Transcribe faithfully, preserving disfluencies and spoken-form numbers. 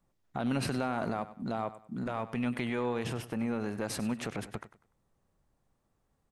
Al menos es la, la, la, la opinión que yo he sostenido desde hace mucho respecto.